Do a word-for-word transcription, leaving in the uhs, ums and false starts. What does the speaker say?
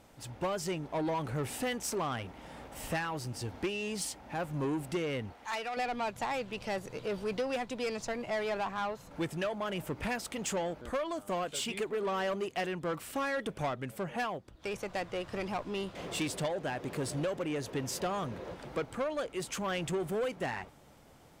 It's buzzing along her fence line. Thousands of bees have moved in. I don't let them outside because if we do, we have to be in a certain area of the house. With no money for pest control, Perla thought she could rely on the Edinburg Fire Department for help. They said that they couldn't help me. She's told that because nobody has been stung. But Perla is trying to avoid that.